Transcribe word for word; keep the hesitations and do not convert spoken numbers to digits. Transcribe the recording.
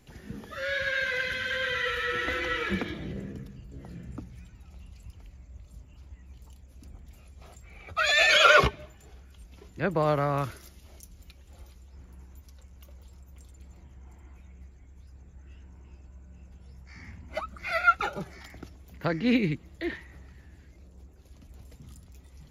Yabara. Thagi.